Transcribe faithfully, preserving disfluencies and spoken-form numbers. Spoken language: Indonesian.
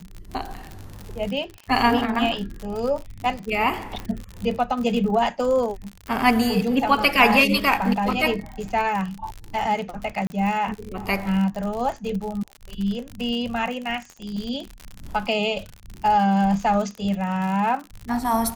Jadi uh, uh, wingnya uh, itu kan ya dipotong jadi dua tuh. Uh, uh, di dipotek aja ini Kak. Pangkalnya dipisah. Uh, dipotek aja. Dipotek. Nah, terus dibumbuin, dimarinasi pakai uh, saus tiram. Nah, saus